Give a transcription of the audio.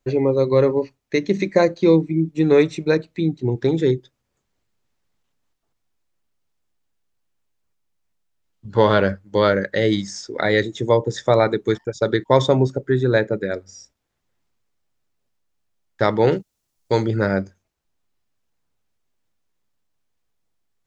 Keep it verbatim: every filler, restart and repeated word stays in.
mas agora eu vou ter que ficar aqui ouvindo de noite Blackpink, não tem jeito. Bora, bora, é isso. Aí a gente volta a se falar depois pra saber qual sua música predileta delas. Tá bom? Combinado.